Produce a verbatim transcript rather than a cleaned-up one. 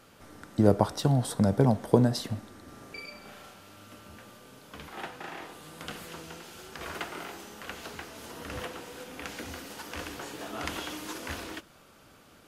Il va partir en ce qu'on appelle en pronation.